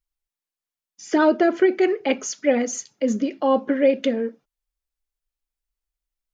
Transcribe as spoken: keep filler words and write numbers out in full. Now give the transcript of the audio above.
South African Express is the operator.